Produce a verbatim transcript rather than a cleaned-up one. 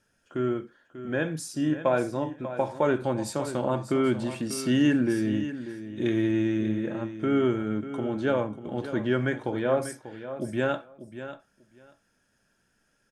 Que même si, par exemple, parfois les conditions sont un peu difficiles et, et un peu, euh, comment dire, entre guillemets, coriaces, ou bien